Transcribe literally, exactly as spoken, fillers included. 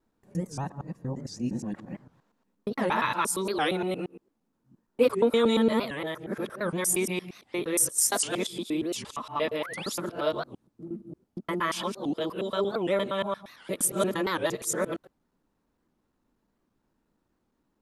This right before the season's like yeah, absolutely. It will be in the season. It is such a huge holiday. And I shall go over there now. It's not an addict.